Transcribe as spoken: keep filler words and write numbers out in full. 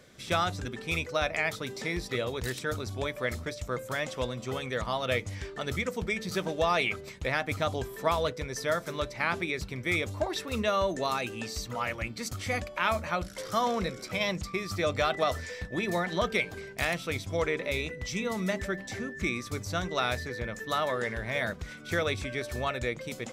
Shots of the bikini-clad Ashley Tisdale with her shirtless boyfriend Christopher French while enjoying their holiday on the beautiful beaches of Hawaii. The happy couple frolicked in the surf and looked happy as can be. Of course we know why he's smiling. Just check out how toned and tan Tisdale got while we weren't looking. Ashley sported a geometric two-piece with sunglasses and a flower in her hair. Surely she just wanted to keep it